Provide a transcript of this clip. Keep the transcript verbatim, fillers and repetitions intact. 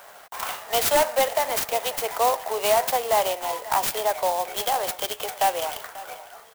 Mezuak bertan eskagitzeko kudeatzailearen hasierako gonbida besterik ez da behar.